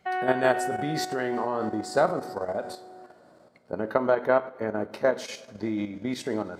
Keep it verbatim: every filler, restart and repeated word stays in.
and that's the B string on the seventh fret. Then I come back up and I catch the B string on the